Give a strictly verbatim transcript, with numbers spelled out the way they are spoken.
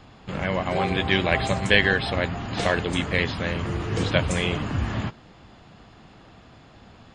I, I wanted to do like something bigger, so I started the We Pace thing. It was definitely